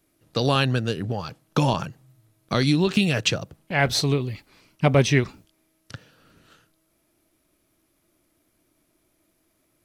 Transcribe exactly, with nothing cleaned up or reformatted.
the lineman that you want. Gone. Are you looking at Chubb? Absolutely. How about you?